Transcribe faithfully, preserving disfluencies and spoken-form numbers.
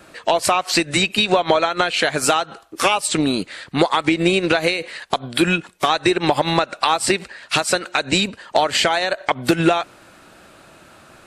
औसाफ सिद्दीकी व मौलाना शहजाद कासमी मुआविनीन रहे। अब्दुल कादिर मोहम्मद आसिफ, हसन अदीब और शायर अब्दुल्ला